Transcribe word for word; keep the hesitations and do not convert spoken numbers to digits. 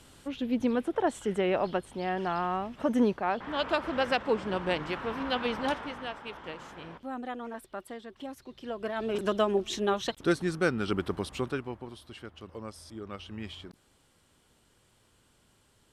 Już widzimy, co teraz się dzieje obecnie na chodnikach. No to chyba za późno będzie. Powinno być znacznie, znacznie wcześniej. Byłam rano na spacerze, piasku kilogramy do domu przynoszę. To jest niezbędne, żeby to posprzątać, bo po prostu to świadczy o nas i o naszym mieście.